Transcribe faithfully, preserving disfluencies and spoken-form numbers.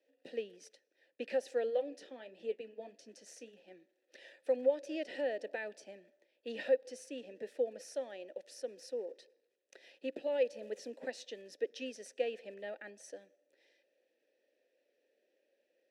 pleased, because for a long time he had been wanting to see him. From what he had heard about him, he hoped to see him perform a sign of some sort. He plied him with some questions, but Jesus gave him no answer.